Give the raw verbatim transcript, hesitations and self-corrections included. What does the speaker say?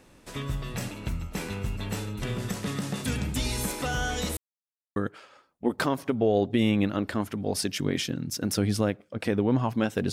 We're, we're comfortable being in uncomfortable situations. And so he's like, okay, the Wim Hof method is